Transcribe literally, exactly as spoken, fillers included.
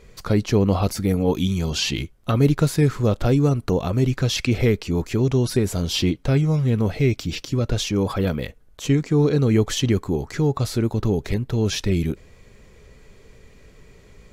会長の発言を引用し、アメリカ政府は台湾とアメリカ式兵器を共同生産し、台湾への兵器引き渡しを早め、中共への抑止力を強化することを検討している。